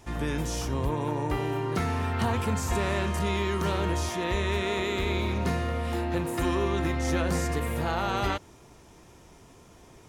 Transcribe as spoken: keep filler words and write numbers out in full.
been shown. I can stand here unashamed and fully justified.